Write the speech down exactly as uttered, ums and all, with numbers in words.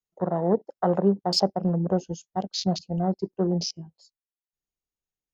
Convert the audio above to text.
Corregut, el riu passa per nombrosos parcs nacionals i provincials.